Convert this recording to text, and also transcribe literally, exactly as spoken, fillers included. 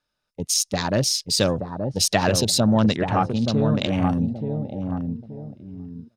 It's status. So the status of someone that you're talking to, and